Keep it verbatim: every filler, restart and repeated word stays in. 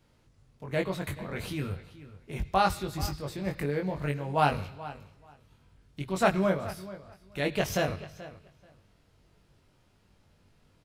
Porque hay cosas que corregir, espacios y situaciones que debemos renovar y cosas nuevas que hay que hacer.